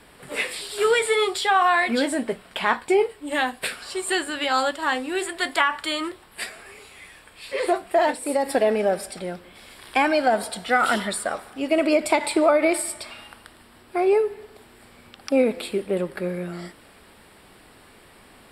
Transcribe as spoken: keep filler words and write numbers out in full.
You isn't in charge. You isn't the captain? Yeah. She says to me all the time, you isn't the captain. She's the best. See, that's what Emmy loves to do. Emmy loves to draw on herself. You gonna be a tattoo artist? Are you? You're a cute little girl.